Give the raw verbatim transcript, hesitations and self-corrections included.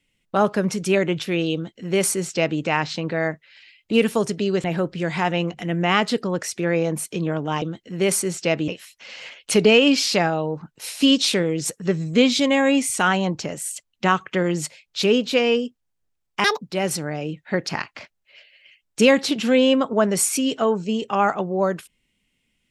Welcome to Dare to Dream. This is Debbie Dachinger. Beautiful to be with. I hope you're having a magical experience in your life. This is Debbie. Today's show features the visionary scientists, Doctors J J and Desiree Hurtak. Dare to Dream won the C O V R Award